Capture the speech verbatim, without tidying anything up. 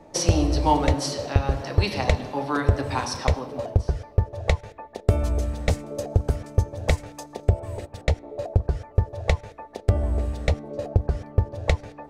Scenes, moments uh, that we've had over the past couple of months.